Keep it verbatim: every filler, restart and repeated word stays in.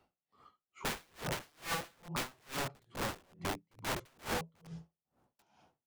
su